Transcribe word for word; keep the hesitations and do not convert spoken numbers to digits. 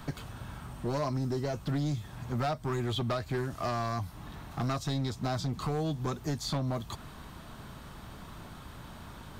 Well, I mean, they got three evaporators back here. Uh, I'm not saying it's nice and cold, but it's somewhat cold.